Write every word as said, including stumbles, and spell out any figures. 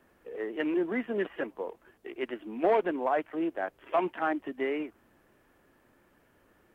And the reason is simple. It is more than likely that sometime today